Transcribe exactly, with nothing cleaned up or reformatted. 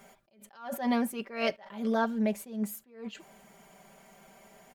It's also no secret that I love mixing spiritual